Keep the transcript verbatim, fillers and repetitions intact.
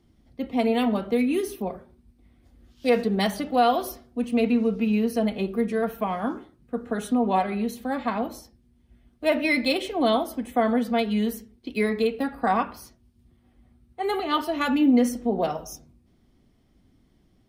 depending on what they're used for. We have domestic wells, which maybe would be used on an acreage or a farm for personal water use for a house. We have irrigation wells, which farmers might use to irrigate their crops. And then we also have municipal wells.